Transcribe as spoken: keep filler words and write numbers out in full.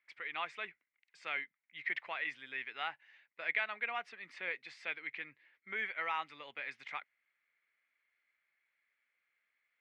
pretty nicely. So you could quite easily leave it there. But again, I'm going to add something to it just so that we can move it around a little bit as the track.